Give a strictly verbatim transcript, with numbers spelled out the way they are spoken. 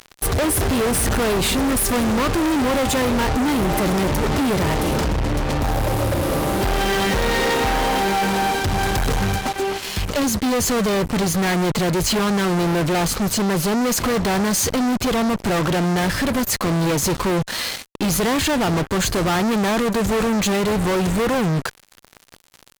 S P S Croatia na svojim mobilnim uređajima, na internetu i radiju. S B S odaje priznanje tradicionalnim vlasnicima zemlje s koje danas emitiramo program na hrvatskom jeziku. Izražavamo poštovanje narodu Vurundjeri Voi Vurung.